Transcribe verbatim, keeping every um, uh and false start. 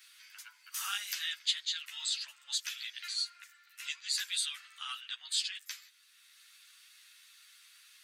I am Chanchal Bose from Mosby Linux. In this episode, I'll demonstrate